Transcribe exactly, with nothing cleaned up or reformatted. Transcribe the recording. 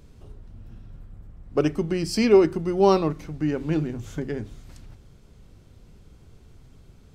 But it could be zero, it could be one, or it could be a million again.